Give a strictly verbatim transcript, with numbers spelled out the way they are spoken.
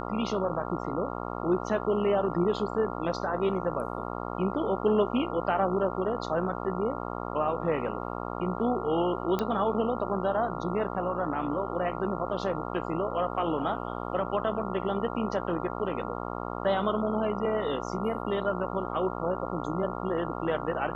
তিরিশ ওভার বাকি ছিল, ও ইচ্ছা করলে আরো ধীরে সুস্থে ম্যাচটা আগিয়ে নিতে পারতো, কিন্তু ও করলো কি, ও তাড়াহুড়া করে ছয় মারতে দিয়ে ও আউট হয়ে গেল। কিন্তু ও ও যখন আউট হলো তখন যারা জুনিয়র খেলোয়াড়রা নামলো ওরা একদমই হতাশায় ভুগতেছিল, ওরা পারলো না, ওরা পটাপট দেখলাম যে তিন চারটা উইকেট পড়ে গেল। তাই আমার মনে হয় যে সিনিয়র প্লেয়াররা যখন আউট হয় তখন জুনিয়র প্লেয়ারদের আর